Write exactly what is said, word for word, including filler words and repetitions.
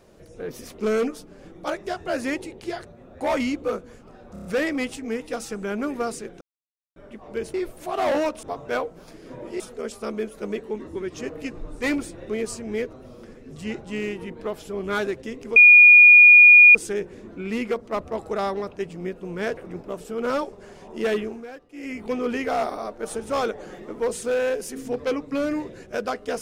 esses planos, para que apresente que a coíba veementemente a Assembleia não vai aceitar. E fora outros papel, e nós sabemos também como cometido que temos conhecimento de, de, de profissionais aqui que você liga para procurar um atendimento médico de um profissional, e aí um médico, e quando liga a pessoa diz, olha, você, se for pelo plano, é daqui a